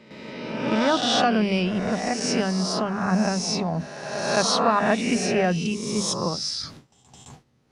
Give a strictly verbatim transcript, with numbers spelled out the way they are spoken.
Ils chalonnés y perfectionnent son intention d'asseoir adversaire dit discours.